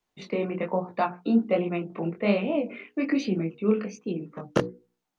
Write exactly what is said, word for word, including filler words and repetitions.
süsteemide kohta intellivent punkt ee või küsi meilt julgesti infot.